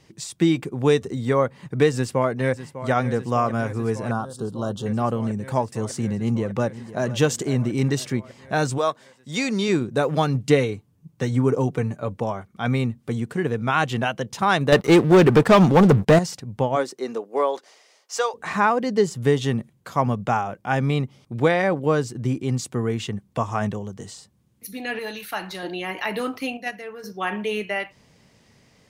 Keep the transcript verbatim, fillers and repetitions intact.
speak with your business partner, Yangdip Lama, who is an absolute legend, not only in the cocktail scene in India, but uh, just in the industry as well. You knew that one day that you would open a bar. I mean, but you couldn't have imagined at the time that it would become one of the best bars in the world. So how did this vision come about? I mean, where was the inspiration behind all of this? It's been a really fun journey. I, I don't think that there was one day that